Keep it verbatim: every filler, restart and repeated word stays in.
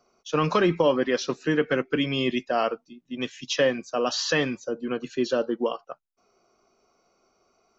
Sono ancora i poveri a soffrire per primi i ritardi, l'inefficienza, l'assenza di una difesa adeguata.